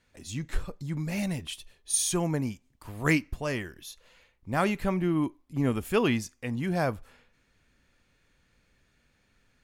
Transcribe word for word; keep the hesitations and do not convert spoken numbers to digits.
is you you managed so many great players. Now you come to, you know, the Phillies and you have